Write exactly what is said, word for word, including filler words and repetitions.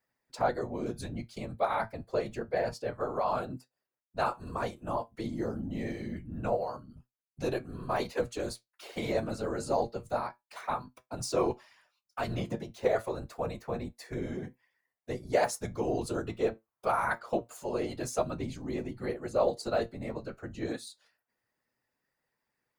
Tiger Woods and you came back and played your best ever round, that might not be your new norm. That it might have just came as a result of that camp. And so I need to be careful in twenty twenty-two that yes, the goals are to get back, hopefully, to some of these really great results that I've been able to produce.